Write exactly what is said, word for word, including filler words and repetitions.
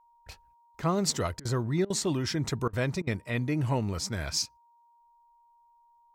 Construct is a real solution to preventing and ending homelessness.